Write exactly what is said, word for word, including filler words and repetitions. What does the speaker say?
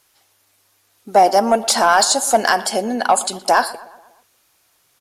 Bei der Montage von Antennen auf dem Dach